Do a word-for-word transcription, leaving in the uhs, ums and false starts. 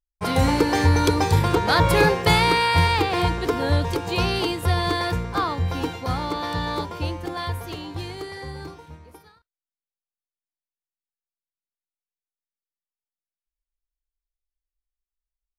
Not turn back, but look to Jesus. I'll keep walking till I see you.